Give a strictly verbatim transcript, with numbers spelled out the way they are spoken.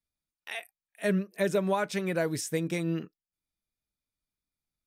and as I'm watching it, I was thinking,